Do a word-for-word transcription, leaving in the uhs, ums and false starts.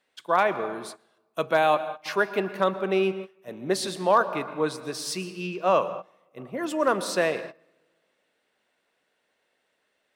subscribers about Trick and Company, and Missus Market was the C E O. And here's what I'm saying.